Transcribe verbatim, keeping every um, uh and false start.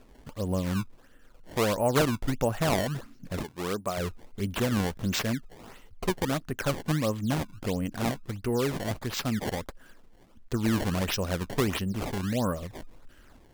alone, for already people had, as it were, by a general consent, taken up the custom of not going out of doors after sunset, the reason I shall have occasion to hear more of.